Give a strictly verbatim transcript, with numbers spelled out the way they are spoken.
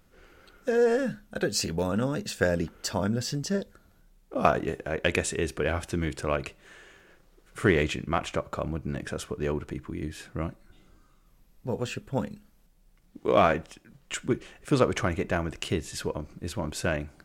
Uh, I don't see why not. It's fairly timeless, isn't it? Well, yeah, I, I guess it is, but you have to move to like free agent match dot com, wouldn't it? Because that's what the older people use, right? What? What's your point? Well, I, it feels like we're trying to get down with the kids. Is what I'm is what I'm saying.